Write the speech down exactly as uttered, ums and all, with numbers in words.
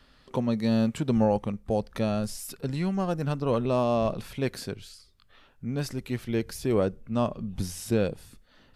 Welcome again to the Moroccan podcast. اليوم غادي نهضروا على الفليكسرز، الناس اللي كيفليكسيو عندنا بزاف.